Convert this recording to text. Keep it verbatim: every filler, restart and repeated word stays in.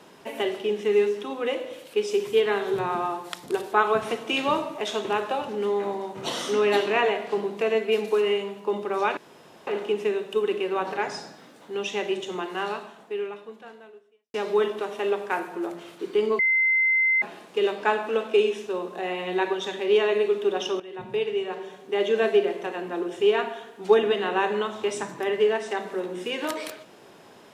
Hasta el quince de octubre, que se hicieran la, los pagos efectivos, esos datos no, no eran reales. Como ustedes bien pueden comprobar, el quince de octubre quedó atrás, no se ha dicho más nada, pero la Junta de Andalucía se ha vuelto a hacer los cálculos. Y tengo que los cálculos que hizo eh, la Consejería de Agricultura sobre la pérdida de ayudas directas de Andalucía vuelven a darnos que esas pérdidas se han producido